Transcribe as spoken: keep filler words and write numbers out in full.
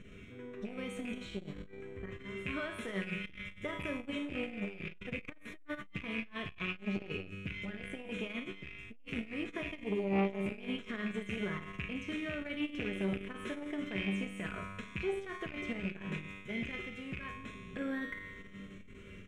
K Y S conditioner. That's awesome. That's a win-win-win for the customer, Kmart, and you. Want to see it again? You can replay the video as many times as you like until you're ready to resolve customer complaints yourself. Just tap the return button, then tap the do button. Ugh.